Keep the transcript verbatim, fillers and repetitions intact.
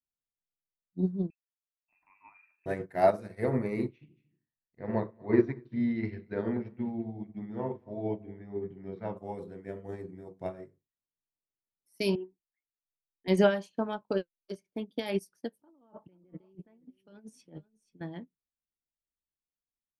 Uhum. Lá em casa, realmente, é uma coisa que herdamos do do meu avô, do meu dos meus avós, da minha mãe, do meu pai. Sim, mas eu acho que é uma coisa que tem que é isso que você falou, aprender desde a infância, né.